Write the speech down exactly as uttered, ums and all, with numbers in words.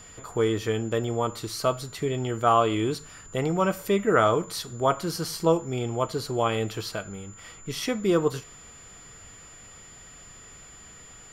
equation, then you want to substitute in your values, then you want to figure out what does the slope mean, what does the y-intercept mean. You should be able to